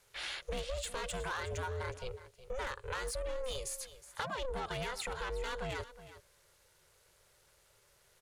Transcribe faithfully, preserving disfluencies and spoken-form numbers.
به هیچ وجه رو انجام ندیم. نه، منظورم نیست، اما این واقعیت رو هم نباید